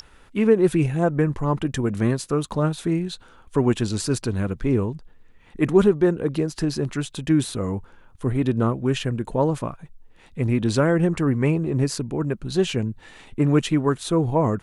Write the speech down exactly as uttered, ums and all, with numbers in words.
Even if he had been prompted to advance those class fees, for which his assistant had appealed, it would have been against his interest to do so, for he did not wish him to qualify, and he desired him to remain in his subordinate position in which he worked so hard